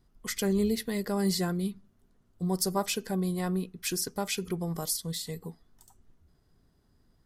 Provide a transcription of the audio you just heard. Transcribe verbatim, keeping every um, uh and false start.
Uszczelniliśmy je gałęziami, umocowawszy kamieniami i przysypawszy grubą warstwą śniegu.